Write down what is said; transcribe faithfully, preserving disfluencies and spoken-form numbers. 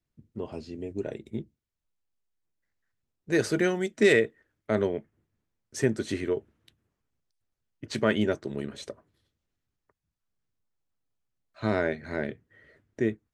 の初めぐらいに。で、それを見て、あの、千と千尋、一番いいなと思いました。はい、はい。で、